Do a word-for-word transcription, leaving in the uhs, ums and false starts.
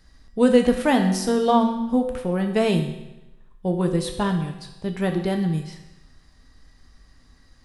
Were they the friends so long hoped for in vain, or were they Spaniards, the dreaded enemies?